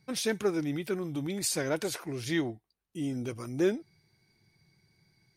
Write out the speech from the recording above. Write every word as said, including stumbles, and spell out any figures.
Sempre delimiten un domini sagrat exclusiu i independent